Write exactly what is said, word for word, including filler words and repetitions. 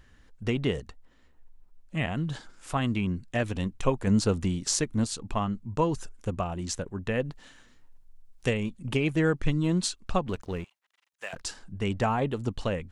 They did, and, finding evident tokens of the sickness upon both the bodies that were dead, they gave their opinions publicly that they died of the plague.